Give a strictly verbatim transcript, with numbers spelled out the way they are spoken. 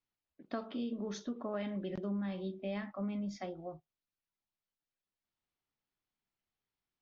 Toki gustukoen bilduma egitea komeni zaigu.